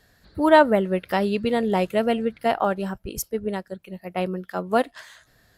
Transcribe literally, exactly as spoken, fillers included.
पूरा वेलवेट का है, ये भी ना लाइक्रा वेलवेट का है और यहाँ पे इस पे भी ना करके रखा है डायमंड का वर्क।